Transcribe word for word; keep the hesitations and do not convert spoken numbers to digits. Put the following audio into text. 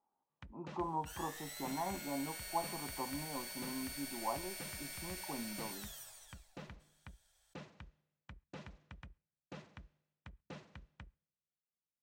Como profesional ganó cuatro torneos en individuales y cinco en dobles.